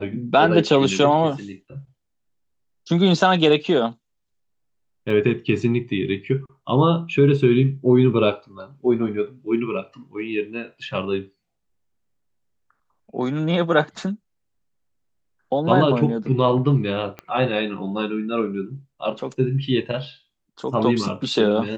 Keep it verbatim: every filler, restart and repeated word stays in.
O Ben da de çalışıyorum etkilidir ama kesinlikle. çünkü insana gerekiyor. Evet, evet, kesinlikle gerekiyor. Ama şöyle söyleyeyim, oyunu bıraktım ben. Oyun oynuyordum. Oyunu bıraktım. Oyun yerine dışarıdayım. Oyunu niye bıraktın? Online mı Vallahi çok oynuyordun? bunaldım ya. Aynen, aynen, online oyunlar oynuyordum. Çok Artık dedim ki yeter. çok Salayım toksik bir artık şey dedim o. ya.